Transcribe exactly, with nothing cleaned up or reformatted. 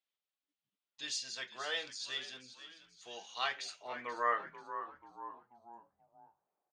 This is a grand season for hikes on the road.